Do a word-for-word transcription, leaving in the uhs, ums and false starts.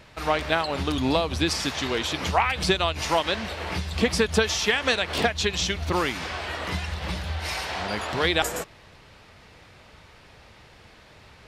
Right now, and Lou loves this situation. Drives in on Drummond, kicks it to Shamet, a catch and shoot three. And a great out.